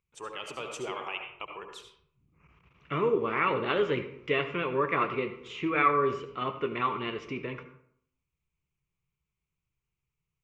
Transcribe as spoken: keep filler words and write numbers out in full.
This workout's about a two hour hike upwards. Oh wow, that is a definite workout to get two hours up the mountain at a steep incline.